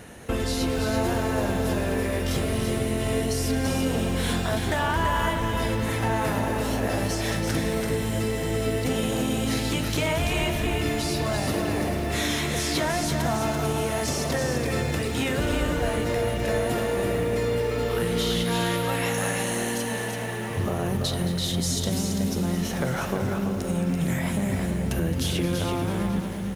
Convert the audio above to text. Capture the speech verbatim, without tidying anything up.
She stands with her holding your hand, put your arm